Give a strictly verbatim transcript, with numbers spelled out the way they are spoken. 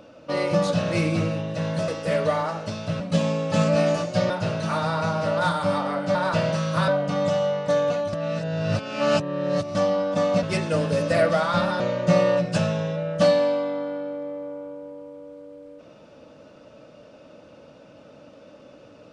Makes me that there are you know that there are